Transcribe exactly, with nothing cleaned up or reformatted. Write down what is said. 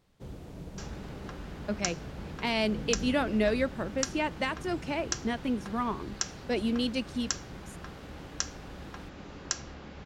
Okay. And if you don't know your purpose yet, that's okay. Nothing's wrong. But you need to keep